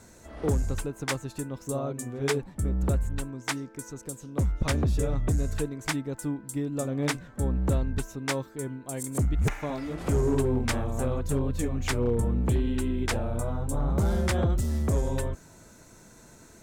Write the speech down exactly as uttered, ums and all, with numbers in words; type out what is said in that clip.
Und das letzte, was ich dir noch sagen will, mit dreizehn Jahren Musik ist das Ganze noch peinlicher, in der Trainingsliga zu gelangen. Und dann bist du noch im eigenen Beat gefangen. Du machst Autotune schon wieder mal an. Und